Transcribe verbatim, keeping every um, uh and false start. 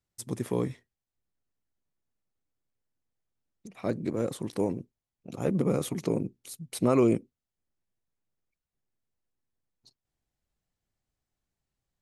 سبوتيفاي. الحاج بقى سلطان. بحب بقى سلطان، بس بسمع له ايه؟